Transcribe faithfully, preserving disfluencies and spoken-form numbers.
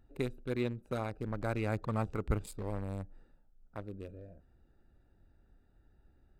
che esperienza che magari hai con altre persone a vedere